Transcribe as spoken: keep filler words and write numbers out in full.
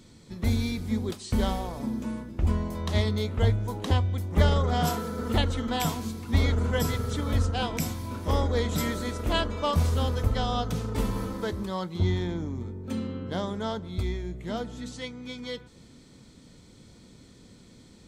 Leave you with scars. Any grateful cat would go out, catch a mouse, be a credit to his house. Always use his cat box on the guard. But not you, no, not you, 'cause you're singing it